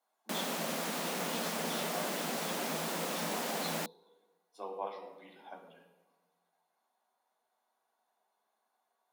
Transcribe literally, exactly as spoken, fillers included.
Zauważył Bill Henry.